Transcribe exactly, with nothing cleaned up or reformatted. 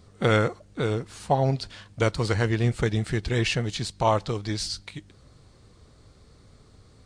uh, uh, found that was a heavy lymphoid infiltration, which is part of this